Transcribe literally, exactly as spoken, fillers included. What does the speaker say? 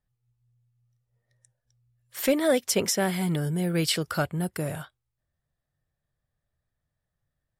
Finn havde ikke tænkt sig at have noget med Rachel Cotton at gøre.